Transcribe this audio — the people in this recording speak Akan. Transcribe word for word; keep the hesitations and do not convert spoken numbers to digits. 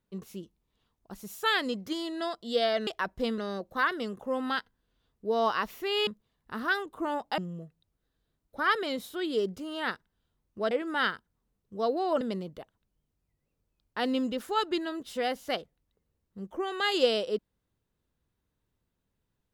nti ɔsesaa ne din no yɛɛ no apem no Kwame Nkrumah wɔ afe ahankron mu. Kwame nso yɛ din a wɔde rima a wɔwoo no meneda. Animdefoɔ binom kyerɛ sɛ Nkrumah yɛ